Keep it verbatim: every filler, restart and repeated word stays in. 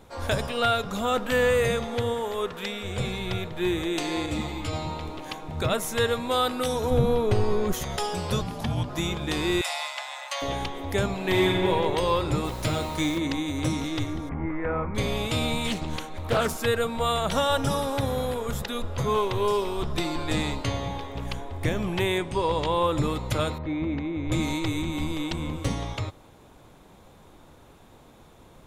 একলা ঘরে মরি রে কাছের মানুষ দুঃখ দিলে কেমনে বলো থাকি আমি কাছের মানুষ দুঃখ দিলে কেমনে বলো থাকি।